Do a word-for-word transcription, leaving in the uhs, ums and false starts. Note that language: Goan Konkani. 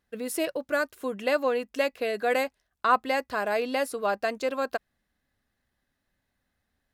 सर्व्हिसे उपरांत फुडले वळींतले खेळगडे आपल्या थारायिल्ल्या सुवातांचेर वतात.